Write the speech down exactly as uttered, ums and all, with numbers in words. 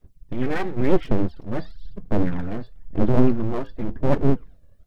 The United Nations lists bananas as one of the most important